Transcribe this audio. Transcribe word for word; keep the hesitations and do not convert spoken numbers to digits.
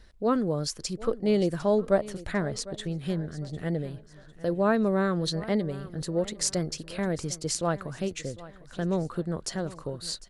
One was that he put nearly the whole breadth of Paris between him and an enemy, though why Morin was an enemy and to what extent he carried his dislike or hatred, Clement could not tell, of course.